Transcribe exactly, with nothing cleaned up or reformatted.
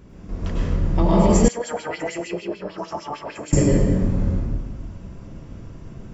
Our office